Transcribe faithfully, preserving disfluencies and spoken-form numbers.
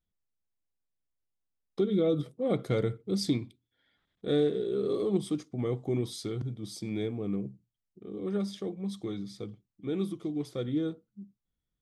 Tô ligado. Ah, cara, assim, é, eu não sou, tipo, o maior conhecedor do cinema, não. Eu já assisti algumas coisas, sabe? Menos do que eu gostaria,